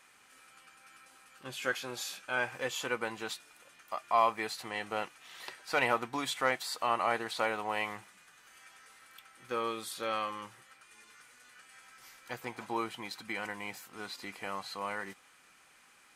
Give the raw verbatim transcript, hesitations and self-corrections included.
Instructions, uh, it should have been just obvious to me, but so anyhow, the blue stripes on either side of the wing, those, um, I think the blue needs to be underneath this decal, so I already